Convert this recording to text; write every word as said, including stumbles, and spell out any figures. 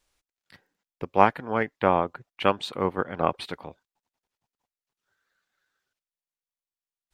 The black and white dog jumps over an obstacle.